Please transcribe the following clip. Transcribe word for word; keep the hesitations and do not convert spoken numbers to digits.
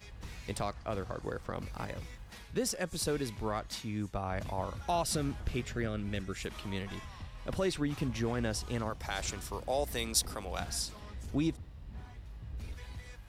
and talk other hardware from I O. This episode is brought to you by our awesome Patreon membership community, a place where you can join us in our passion for all things Chrome O S. We've